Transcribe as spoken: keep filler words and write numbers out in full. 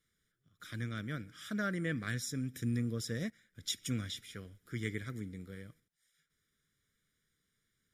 가능하면 하나님의 말씀 듣는 것에 집중하십시오. 그 얘기를 하고 있는 거예요.